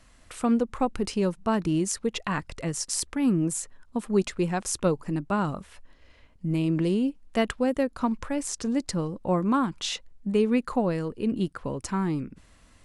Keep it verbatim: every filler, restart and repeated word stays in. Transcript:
from the property of bodies which act as springs, of which we have spoken above, namely, that whether compressed little or much, they recoil in equal time.